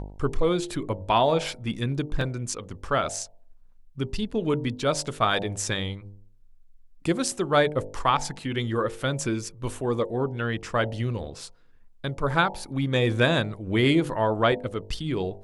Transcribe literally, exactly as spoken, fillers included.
proposed to abolish the independence of the press, the people would be justified in saying, "Give us the right of prosecuting your offenses before the ordinary tribunals, and perhaps we may then waive our right of appeal